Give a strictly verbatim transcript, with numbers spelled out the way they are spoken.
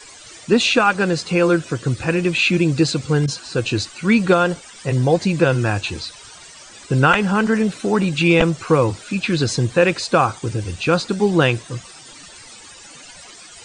This shotgun is tailored for competitive shooting disciplines such as three-gun and multi-gun matches. The nine forty G M Pro features a synthetic stock with an adjustable length of